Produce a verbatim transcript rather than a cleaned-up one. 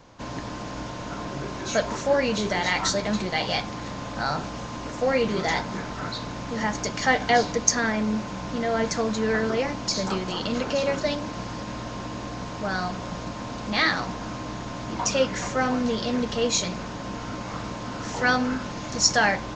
But before you do that, actually, don't do that yet. Uh, before you do that, you have to cut out the time, you know, I told you earlier to do the indicator thing. Well, now, you take from the indication, from the start,